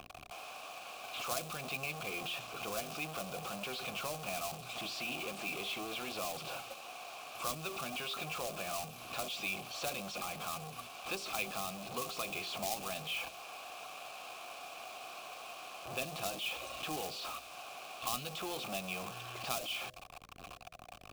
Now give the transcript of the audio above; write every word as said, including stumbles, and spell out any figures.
Try printing a page directly from the printer's control panel to see if the issue is resolved. From the printer's control panel, touch the Settings icon. This icon looks like a small wrench. Then touch Tools. On the Tools menu, touch